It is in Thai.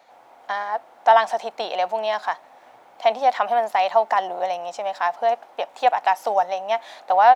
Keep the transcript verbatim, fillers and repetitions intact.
ตารางสถิติอะไรพวกนี้ค่ะแทนที่จะทำให้มันไซส์เท่ากันหรืออะไรอย่างงี้ใช่ไหมคะเพื่อเปรียบเทียบอัตราส่วนอะไรเงี้ยแต่ว่า